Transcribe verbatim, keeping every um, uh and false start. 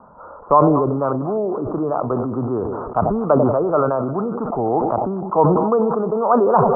Suami jadi enam ribu, isteri nak berhenti kerja. Tapi bagi saya kalau enam ribu ni cukup, tapi komitmen ni kena tengok balik lah.